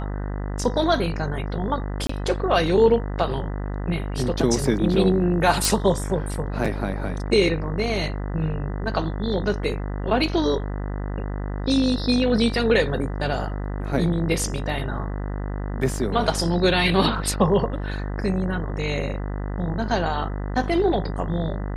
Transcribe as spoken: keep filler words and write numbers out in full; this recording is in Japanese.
そこまでいかないと、まあ、結局はヨーロッパの、ね、人たちの移民がそうそうそう、はいはいはい、来ているので、うん、なんかもうだって割といいひいおじいちゃんぐらいまで行ったら移民ですみたいな、はい、ですよね、まだそのぐらいのそう国なので、もうだから建物とかも